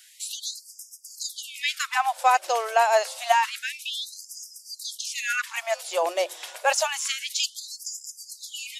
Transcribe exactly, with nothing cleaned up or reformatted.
Abbiamo fatto la, sfilare i bambini, ci sarà la premiazione verso le sedici.